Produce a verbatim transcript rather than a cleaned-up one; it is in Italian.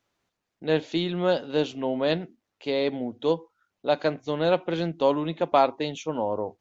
Nel film "The Snowman", che è muto, la canzone rappresentò l'unica parte in sonoro.